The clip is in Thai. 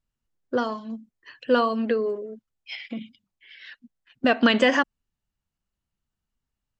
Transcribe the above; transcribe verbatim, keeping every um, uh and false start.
ลอง ลองดู แบบเหมือนจะท